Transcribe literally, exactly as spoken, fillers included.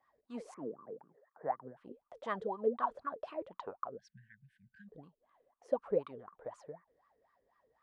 You see, cried Wolfie, the gentlewoman doth not care to talk on this matter before company, so pray do not press her.